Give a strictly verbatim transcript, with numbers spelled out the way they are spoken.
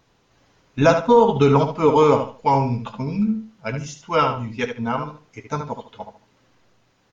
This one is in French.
L'apport de l'empereur Quang Trung à l'histoire du Viêt Nam est important.